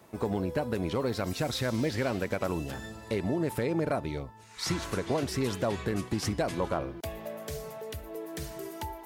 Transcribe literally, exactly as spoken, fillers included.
Comunitat d'emissores amb xarxa més gran de Catalunya. Emun F M Ràdio. Sis freqüències d'autenticitat local.